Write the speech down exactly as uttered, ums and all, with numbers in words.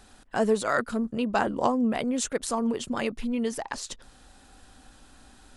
Others are accompanied by long manuscripts on which my opinion is asked.